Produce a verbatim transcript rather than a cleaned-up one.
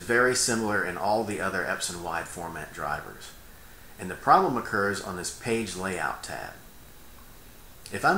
very similar in all the other Epson wide format drivers. And the problem occurs on this page layout tab. If I'm